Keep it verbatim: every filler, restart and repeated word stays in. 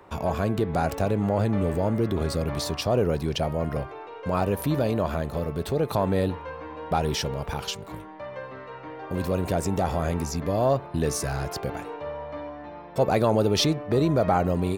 آهنگ برتر ماه نوامبر دو هزار و بیست و چهار رادیو جوان را معرفی و این آهنگ ها رو به طور کامل برای شما پخش میکنیم. امیدواریم که از این ده آهنگ زیبا لذت ببرید. خب اگه آماده باشید بریم و برنامه